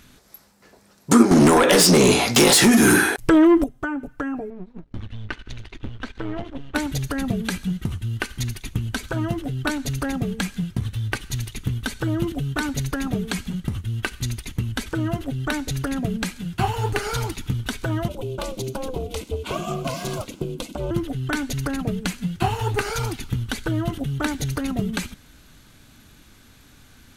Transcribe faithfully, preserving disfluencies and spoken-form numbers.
Bruno Esney, guess who?